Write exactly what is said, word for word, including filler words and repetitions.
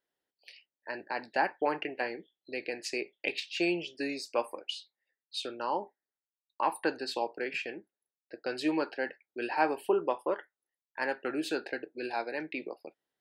And at that point in time, they can say exchange these buffers. So now after this operation, the consumer thread will have a full buffer and a producer thread will have an empty buffer.